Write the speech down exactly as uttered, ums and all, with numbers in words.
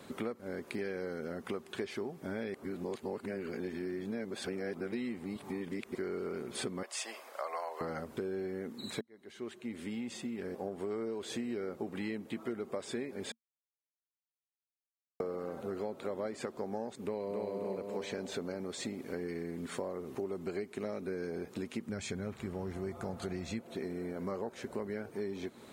Un club euh, qui est un club très chaud. Hein, et bon, bon, les de vivre que ce match. Alors, euh, c'est quelque chose qui vit ici. Et on veut aussi euh, oublier un petit peu le passé. Et le grand travail, ça commence dans, dans la prochaine semaine aussi. Et une fois pour le break là de l'équipe nationale qui vont jouer contre l'Égypte et le Maroc, je crois bien. Et je